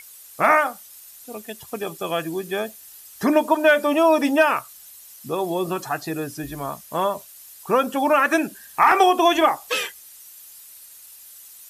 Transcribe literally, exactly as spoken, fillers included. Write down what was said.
어? 저렇게 철이 없어가지고 이제 등록금 낼 돈이 어딨냐? 너 원서 자체를 쓰지 마. 어? 그런 쪽으로는 하여튼 아무것도 거지 마.